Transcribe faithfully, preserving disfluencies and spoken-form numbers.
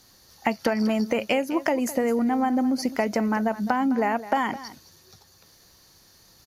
Actualmente es vocalista de una banda musical llamada Bangla Band.